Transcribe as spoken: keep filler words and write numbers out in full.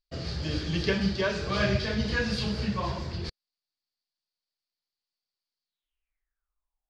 Les, les kamikazes, ouais, les kamikazes ils sont flippants.